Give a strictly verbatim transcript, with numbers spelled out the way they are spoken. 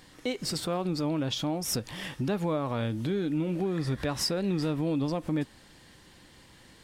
Et ce soir, nous avons la chance d'avoir de nombreuses personnes. Nous avons dans un premier temps